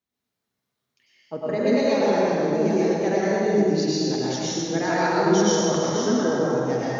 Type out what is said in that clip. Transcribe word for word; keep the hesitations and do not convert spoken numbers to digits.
El premi de cada categoria té caràcter interdisciplinari i s'atorgarà a uns esforços en regularitat.